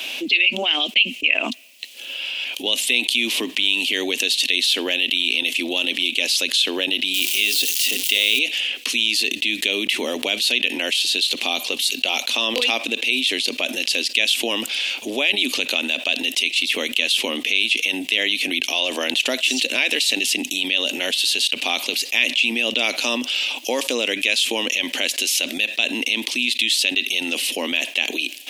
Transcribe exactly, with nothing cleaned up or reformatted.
I'm doing well. Thank you. Well, thank you for being here with us today, Serenity. And if you want to be a guest like Serenity is today, please do go to our website at narcissist apocalypse dot com. Top of the page, there's a button that says guest form. When you click on that button, it takes you to our guest form page. And there you can read all of our instructions and either send us an email at narcissist apocalypse at gmail dot com or fill out our guest form and press the submit button. And please do send it in the format that we